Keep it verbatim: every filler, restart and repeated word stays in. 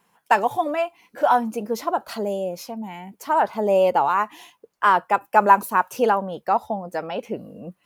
แต่ก็คงไม่คือเอาจริงๆคือชอบแบบทะเลใช่ไหมชอบแบบทะเลแต่ว่าอ่ากำกำลังทรัพย์ที่เรามีก็คงจะไม่ถึง